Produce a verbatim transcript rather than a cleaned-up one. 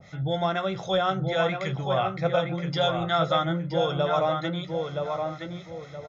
بۆمانەوەی خۆیان دیاری کردووە کە بە گونجاوی نازانن بۆ لەوەڕاندنی